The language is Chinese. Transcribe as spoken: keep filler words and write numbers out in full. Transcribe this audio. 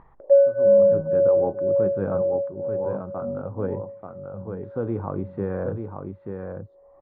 就是我就觉得我不会这样，我不会这样，反而会反而会设立好一些设立好一些